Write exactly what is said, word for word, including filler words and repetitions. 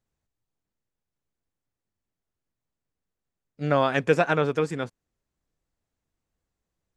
No, entonces a nosotros sí nos...